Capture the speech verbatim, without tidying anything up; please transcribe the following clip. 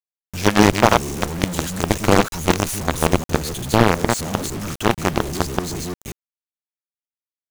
Je lui ai parlé pour lui dire que l'école pouvait défendre le poste dans le sens plutôt que de les opposer.